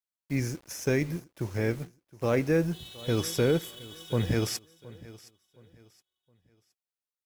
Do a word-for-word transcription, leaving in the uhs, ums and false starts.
is said to have prided herself on her